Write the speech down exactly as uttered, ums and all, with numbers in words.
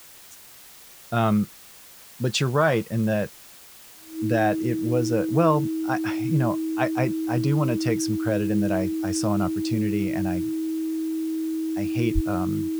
Um, but you're right in that that it was a well, I you know, I I, I do want to take some credit in that I I saw an opportunity and I I hate um